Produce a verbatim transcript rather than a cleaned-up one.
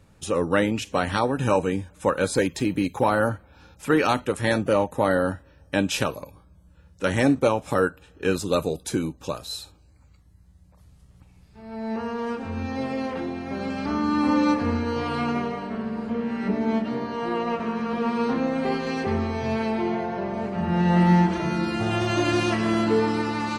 Arranged by Howard Helvey for S A T B choir, three-octave handbell choir, and cello. The handbell part is level two plus.